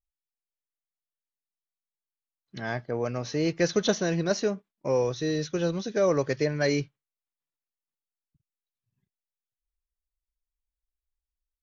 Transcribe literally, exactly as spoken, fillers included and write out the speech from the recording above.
Ah, qué bueno. Sí, ¿qué escuchas en el gimnasio? ¿O si escuchas música o lo que tienen ahí?